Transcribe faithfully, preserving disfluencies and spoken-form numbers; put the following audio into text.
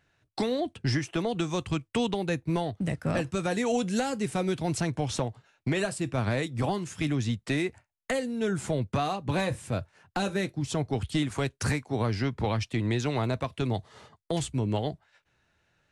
compte justement de votre taux d'endettement. D'accord. Elles peuvent aller au-delà des fameux trente-cinq pour cent. Mais là, c'est pareil, grande frilosité, elles ne le font pas. Bref, avec ou sans courtier, il faut être très courageux pour acheter une maison ou un appartement. En ce moment,